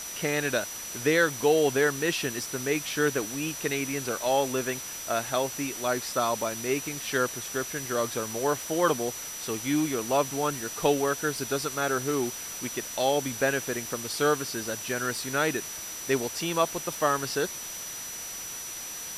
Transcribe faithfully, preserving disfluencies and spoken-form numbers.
Canada. Their goal, their mission is to make sure that we Canadians are all living a healthy lifestyle by making sure prescription drugs are more affordable so you, your loved one, your co-workers, it doesn't matter who, we can all be benefiting from the services at Generous United. They will team up with the pharmacist